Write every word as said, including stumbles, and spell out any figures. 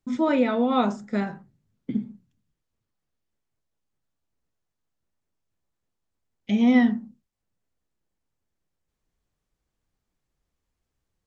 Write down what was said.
Foi ao Oscar? É.